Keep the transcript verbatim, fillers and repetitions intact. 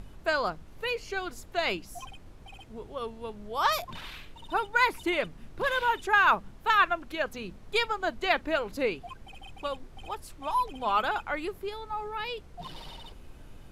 fella. Face showed his face. W w what? Arrest him! Put him on trial! Find him guilty! Give him the death penalty! Well, what's wrong, Lotta? Are you feeling all right?